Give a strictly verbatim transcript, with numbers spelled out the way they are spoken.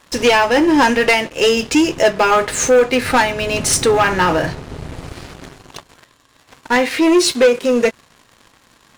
to the oven, one hundred eighty, about forty-five minutes to one hour. I finished baking the